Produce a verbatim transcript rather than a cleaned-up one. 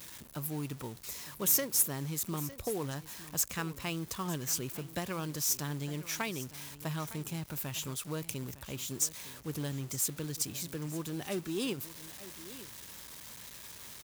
avoidable. Well, since then, his mum Paula has campaigned tirelessly for better understanding and training for health and care professionals working with patients with learning disabilities. She's been awarded an O B E